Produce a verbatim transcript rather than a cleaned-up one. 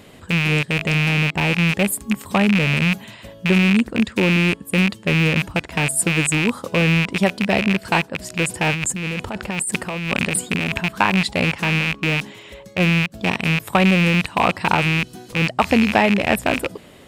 Premiere, denn meine beiden besten Freundinnen, Dominique und Toni, sind bei mir im Podcast zu Besuch und ich habe die beiden gefragt, ob sie Lust haben, zu mir in den Podcast zu kommen und dass ich ihnen ein paar Fragen stellen kann und wir ähm, ja, einen Freundinnen-Talk haben. Und auch wenn die beiden erst mal so